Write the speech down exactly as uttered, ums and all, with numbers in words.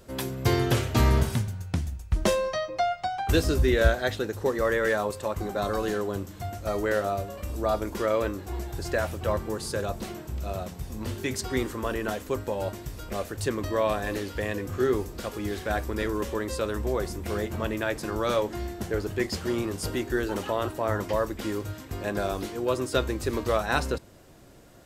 This is the uh, actually the courtyard area I was talking about earlier, when uh, where uh, Robin Crow and the staff of Dark Horse set up uh, big screen for Monday Night Football uh, for Tim McGraw and his band and crew a couple years back when they were recording Southern Voice. And for eight Monday nights in a row, there was a big screen and speakers and a bonfire and a barbecue. And um, it wasn't something Tim McGraw asked us